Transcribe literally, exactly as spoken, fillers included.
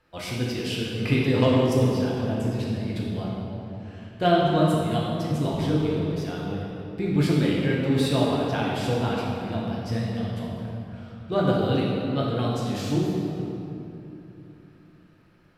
老师的解释，你可以对号入座一下，看看自己是哪一种啊。但不管怎么样，这次老师又给了我一些安慰，并不是每个人都需要把家里收纳成像盘间一样的状态，乱得合理，乱得让自己舒服。